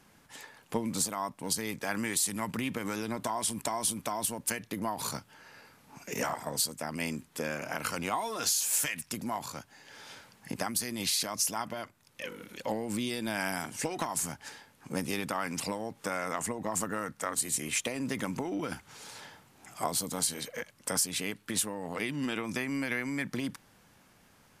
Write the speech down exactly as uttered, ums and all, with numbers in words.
Bundesrat, der sagt, er müsse noch bleiben, weil er noch das und das und das fertig machen will. Ja, also der meint, äh, er könne alles fertig machen. In dem Sinne ist ja das Leben äh, auch wie ein Flughafen. Wenn ihr da in Kloten äh, am Flughafen geht, dann sind sie ständig am Bauen. Also das ist, das ist etwas, das immer und immer und immer bleibt.